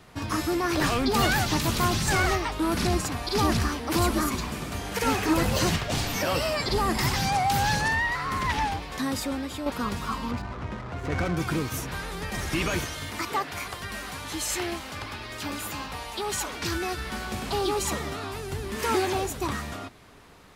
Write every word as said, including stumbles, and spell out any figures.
危ない。いや、戦い中のローテーション。いや、防御する。いや、対象の評価を下放。セカンドクローズ。ディバイド。アタック。奇襲。強制。よいしょ。ダメ。え、よいしょ。ルーメンステラ。